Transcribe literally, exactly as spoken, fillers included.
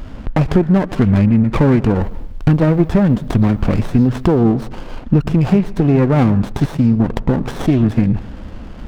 I could not remain in the corridor, and I returned to my place in the stalls, looking hastily around to see what box she was in.